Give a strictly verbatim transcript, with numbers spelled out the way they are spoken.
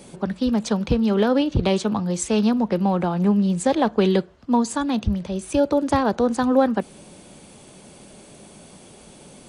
Còn khi mà trồng thêm nhiều lớp ý, thì đây cho mọi người xem nhé, một cái màu đỏ nhung nhìn rất là quyền lực. Màu son này thì mình thấy siêu tôn da và tôn răng luôn. Và